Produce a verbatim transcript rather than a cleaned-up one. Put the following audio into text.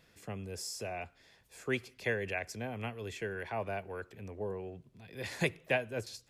from this uh, freak carriage accident. I'm not really sure how that worked in the world. Like that, that's just